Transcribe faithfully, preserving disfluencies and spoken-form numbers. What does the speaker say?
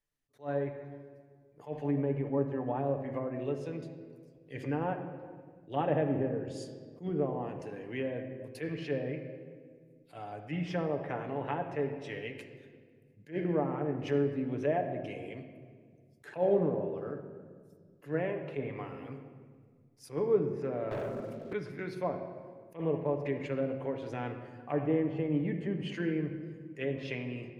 play. Hopefully make it worth your while if you've already listened. If not, a lot of heavy hitters. Who's on today? We had Tim Shea, uh, the Sean O'Connell, Hot Take Jake, Big Ron in Jersey was at the game, Cone Roller, Grant came on. So it was, uh, it was, it was fun. Fun little post-game show. That, of course, is on our Dan Shaney YouTube stream. Dan Shaney